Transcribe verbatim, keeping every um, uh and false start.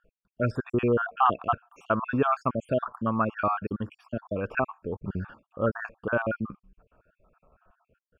Alltså det är att man gör samma sak men man gör det mycket snabbare tempo. Mm. Och att,